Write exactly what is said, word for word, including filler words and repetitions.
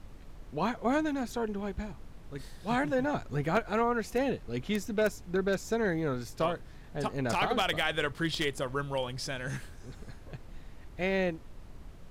Why why are they not starting Dwight Powell? Like, why are they not? Like, I, I don't understand it. Like, he's the best, their best center, you know, to start. Well, and, and talk about spot. a guy that appreciates a rim rolling center. And